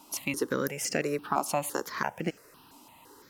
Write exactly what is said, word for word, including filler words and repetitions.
feasibility study process that's happening.